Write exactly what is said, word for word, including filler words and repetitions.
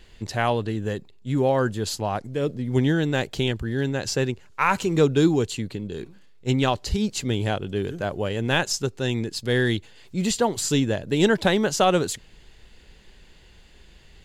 mentality that you are just like, when you're in that camp or you're in that setting, I can go do what you can do. And y'all teach me how to do it that way. And that's the thing that's very, you just don't see that. The entertainment side of it's